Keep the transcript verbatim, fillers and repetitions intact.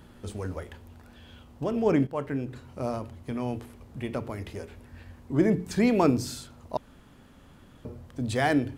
worldwide. One more important, uh, you know, data point here. Within three months of the Jan